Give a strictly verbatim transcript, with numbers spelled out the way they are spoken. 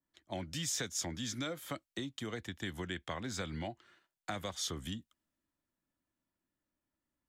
en dix-sept cent dix-neuf et qui aurait été volé par les Allemands à Varsovie